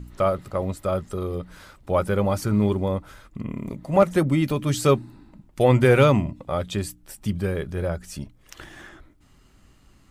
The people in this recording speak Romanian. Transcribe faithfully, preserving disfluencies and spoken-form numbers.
stat, ca un stat poate rămas în urmă. Cum ar trebui totuși să ponderăm acest tip de, de reacții?